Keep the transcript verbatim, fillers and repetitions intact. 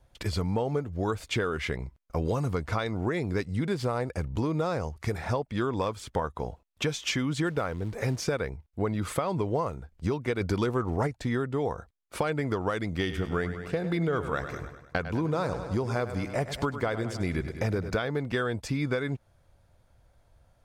is a moment worth cherishing. A one-of-a-kind ring that you design at Blue Nile can help your love sparkle. Just choose your diamond and setting. When you've found the one, you'll get it delivered right to your door. Finding the right engagement ring can be nerve-wracking. At Blue Nile, you'll have the expert guidance needed and a diamond guarantee that in